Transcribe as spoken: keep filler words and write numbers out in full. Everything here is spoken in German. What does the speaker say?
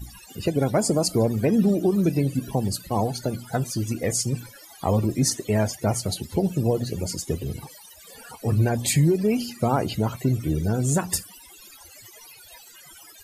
Ich hätte gedacht, weißt du was, Gordon, wenn du unbedingt die Pommes brauchst, dann kannst du sie essen, aber du isst erst das, was du punkten wolltest, und das ist der Döner. Und natürlich war ich nach dem Döner satt.